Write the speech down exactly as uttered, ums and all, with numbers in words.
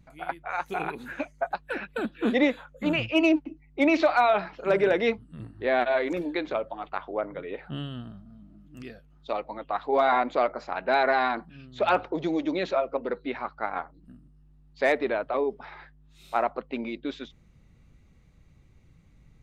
Gitu. Jadi ini ini ini soal lagi-lagi hmm. ya ini mungkin soal pengetahuan kali ya. Hmm. Yeah. Soal pengetahuan, soal kesadaran, hmm. soal ujung-ujungnya soal keberpihakan. Hmm. Saya tidak tahu para petinggi itu